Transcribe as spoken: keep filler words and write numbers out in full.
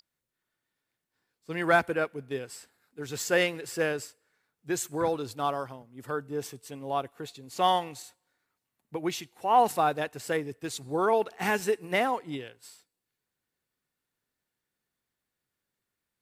So let me wrap it up with this. There's a saying that says, this world is not our home. You've heard this. It's in a lot of Christian songs. But we should qualify that to say that this world as it now is